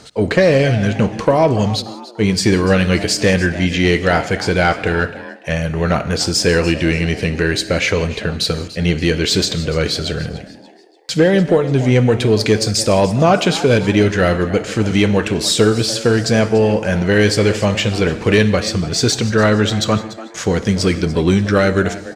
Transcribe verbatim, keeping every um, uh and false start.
okay, and there's no problems. But you can see that we're running like a standard V G A graphics adapter, and we're not necessarily doing anything very special in terms of any of the other system devices or anything. It's very important the VMware Tools gets installed, not just for that video driver, but for the VMware Tools service, for example, and the various other functions that are put in by some of the system drivers and so on, for things like the Balloon driver to